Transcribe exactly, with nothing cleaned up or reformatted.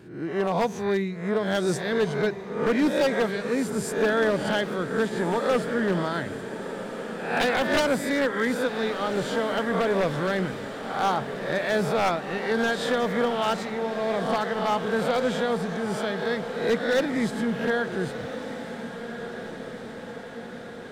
you know, hopefully you don't have this image, but when you think of at least the stereotype for a Christian, what goes through your mind? I, I've kind of seen it recently on the show Everybody Loves Raymond. Uh, as uh, in that show, if you don't watch it, you won't know what I'm talking about, but there's other shows that do the same thing. It created these two characters.